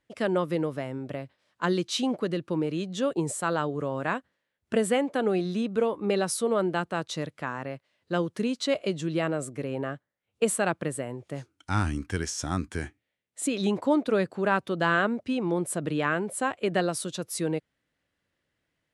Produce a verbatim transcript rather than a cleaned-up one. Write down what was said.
nove novembre, alle cinque del pomeriggio, in Sala Aurora, presentano il libro Me la sono andata a cercare. L'autrice è Giuliana Sgrena e sarà presente. Ah, interessante. Sì, l'incontro è curato da Ampi, Monza Brianza e dall'associazione